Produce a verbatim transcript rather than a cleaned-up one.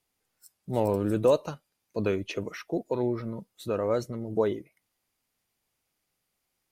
— мовив Людота, подаючи важку оружину здоровезному воєві.